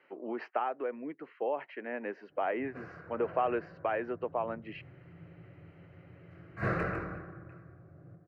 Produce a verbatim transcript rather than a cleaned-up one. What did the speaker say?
O Estado é muito forte, né, nesses países. Quando eu falo esses países, eu estou falando de